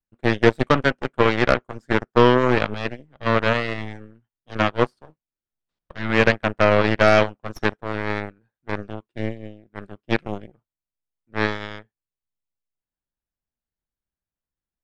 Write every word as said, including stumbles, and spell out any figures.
Que yo estoy contento que voy a ir al concierto de Ameri ahora en, en agosto. A mí me hubiera encantado ir a un concierto de, del Duki, del Duki Rubio. De,